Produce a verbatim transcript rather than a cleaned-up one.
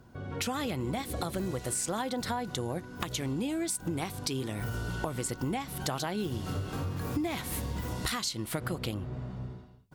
Try a Neff oven with the slide and hide door at your nearest Neff dealer or visit neff dot I E. Neff, passion for cooking.